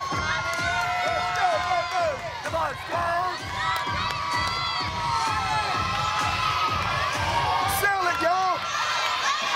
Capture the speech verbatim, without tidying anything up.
Come on, Skulls!